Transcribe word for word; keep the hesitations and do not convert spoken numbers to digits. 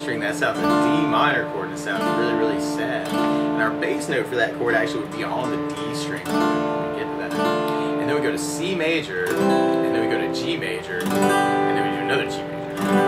string that sounds a D minor chord and it sounds really, really sad. And our bass note for that chord actually would be on the D string when we get to that. And then we go to C major, and then we go to G major, and then we do another G major.